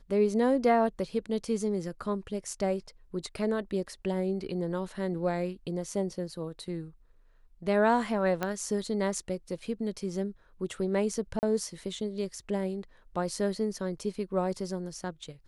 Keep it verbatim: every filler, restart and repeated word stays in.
There is no doubt that hypnotism is a complex state which cannot be explained in an offhand way in a sentence or two. There are, however, certain aspects of hypnotism which we may suppose sufficiently explained by certain scientific writers on the subject.